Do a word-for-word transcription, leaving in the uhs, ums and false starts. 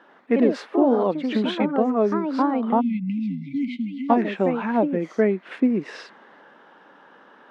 It is full of juicy bugs. I know. I shall have a great feast.